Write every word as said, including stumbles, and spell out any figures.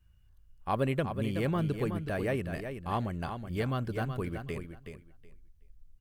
அவனிடம் நீ ஏமாந்து போய்விட்டாயா என்ன? ஆம் அண்ணா, ஏமாந்துதான் போய்விட்டேன்.